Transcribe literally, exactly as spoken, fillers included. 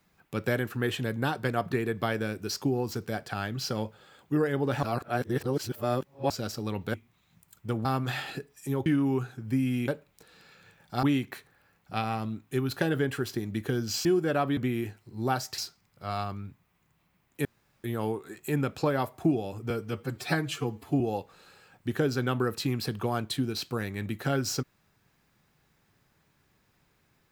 but that information had not been updated by the, the schools at that time. So we were able to help uh, process a little bit. The um, you know, to the uh, week, um, it was kind of interesting because I knew that I would be less, um, in, you know, in the playoff pool, the the potential pool, because a number of teams had gone to the spring, and because some